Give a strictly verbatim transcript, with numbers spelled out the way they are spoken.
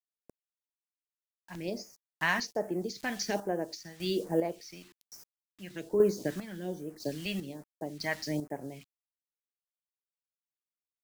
A més, ha estat indispensable d'accedir a lèxics i reculls terminològics en línia penjats a Internet.